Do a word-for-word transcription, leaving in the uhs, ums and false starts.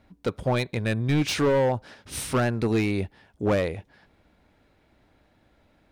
the point in a neutral, friendly way.